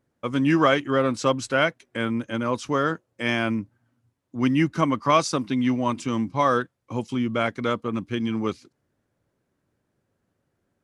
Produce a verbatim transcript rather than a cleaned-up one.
Evan, you write, you write on Substack and, and elsewhere. And when you come across something you want to impart, hopefully you back it up an opinion with